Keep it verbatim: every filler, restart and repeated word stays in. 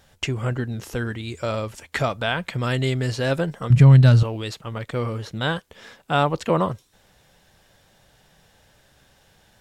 two hundred thirty of The Cutback. My name is Evan. I'm joined, as always, by my co-host, Matt. Uh, what's going on?